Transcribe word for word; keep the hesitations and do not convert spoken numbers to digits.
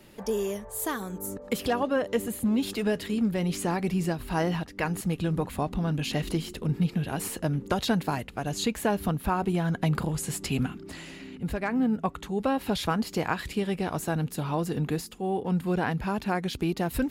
D Sounds. Ich glaube, es ist nicht übertrieben, wenn ich sage, dieser Fall hat ganz Mecklenburg-Vorpommern beschäftigt und nicht nur das. Ähm, deutschlandweit war das Schicksal von Fabian ein großes Thema. Im vergangenen Oktober verschwand der Achtjährige aus seinem Zuhause in Güstrow und wurde ein paar Tage später, fünf